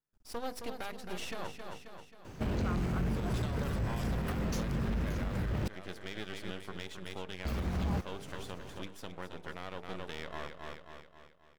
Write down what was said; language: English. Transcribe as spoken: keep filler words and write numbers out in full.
So let's get back to the show. Because maybe there's some information floating out of the coast or some tweet somewhere that they're not open. They are.